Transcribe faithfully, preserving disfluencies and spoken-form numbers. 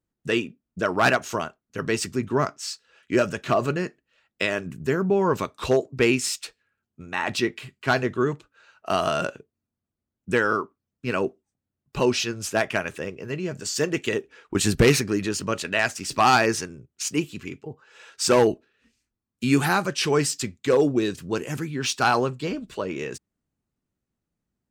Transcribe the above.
They, they're right up front. They're basically grunts. You have the Covenant, and they're more of a cult-based magic kind of group. Uh, they're, you know, potions, that kind of thing. And then you have the Syndicate, which is basically just a bunch of nasty spies and sneaky people. So you have a choice to go with whatever your style of gameplay is.